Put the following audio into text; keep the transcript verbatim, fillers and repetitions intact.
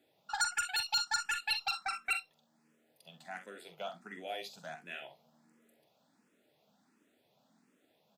And cacklers have gotten pretty wise to that now.